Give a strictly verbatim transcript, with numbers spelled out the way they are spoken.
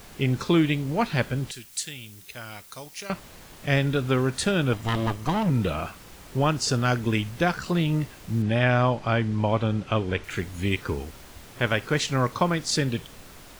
including what happened to teen car culture and the return of the Lagonda, once an ugly duckling, now a modern electric vehicle. Have a question or a comment, send it